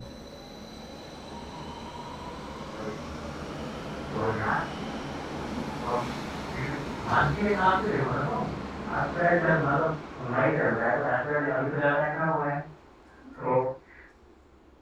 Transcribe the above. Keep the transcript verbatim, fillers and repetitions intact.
मानसिक नाम से देखो ना आजकल जब मतलब नहीं चल रहा है तो आजकल अभी तो ज़्यादा ना हुआ है तो